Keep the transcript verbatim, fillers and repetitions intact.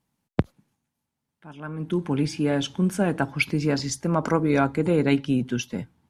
Parlamentu, polizia, hezkuntza eta justizia sistema propioak ere eraiki dituzte.